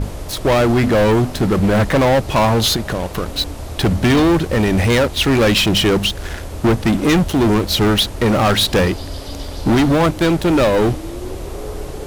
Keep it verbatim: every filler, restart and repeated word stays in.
That's why we go to the Mackinac Policy Conference, to build and enhance relationships with the influencers in our state. We want them to know